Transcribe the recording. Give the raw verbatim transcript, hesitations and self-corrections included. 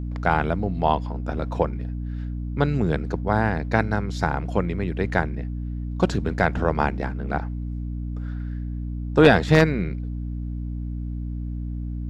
การและมุมมองของแต่ละคนเนี่ยมันเหมือนกับว่าการนำสามคนนี้มาอยู่ด้วยกันเนี่ยก็ถือเป็นการทรมานอย่างหนึ่งละตัวอย่างเช่น